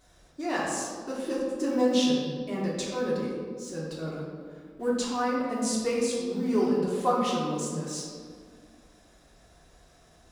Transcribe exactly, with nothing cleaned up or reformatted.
Yes, the fifth dimension and eternity, said Toda, where time and space reel into functionlessness.